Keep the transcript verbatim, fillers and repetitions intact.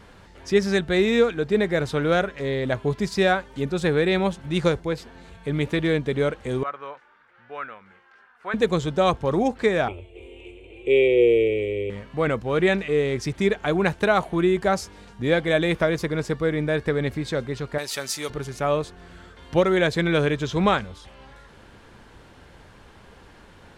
Si ese es el pedido, lo tiene que resolver eh, la justicia y entonces veremos, dijo después el Ministerio de Interior Eduardo Bonomi. Fuentes consultados por búsqueda. Eh, bueno, podrían eh, existir algunas trabas jurídicas debido a que la ley establece que no se puede brindar este beneficio a aquellos que hayan sido procesados por violación de los derechos humanos.